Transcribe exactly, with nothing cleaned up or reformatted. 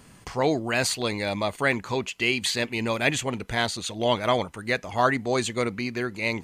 pro wrestling. Uh, my friend Coach Dave sent me a note, and I just wanted to pass this along. I don't want to forget the Hardy Boys are going to be there. Gang